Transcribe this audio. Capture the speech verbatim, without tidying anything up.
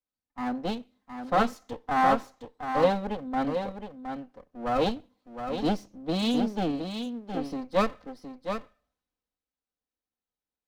on the first of every month, every month. Why? Why? This being the procedure, procedure